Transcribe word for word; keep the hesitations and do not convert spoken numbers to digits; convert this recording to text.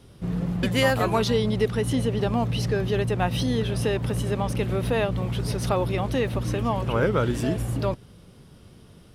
Ah, moi j'ai une idée précise évidemment, puisque Violette est ma fille et je sais précisément ce qu'elle veut faire, donc je, ce sera orienté forcément. Ouais, bah allez-y. Donc,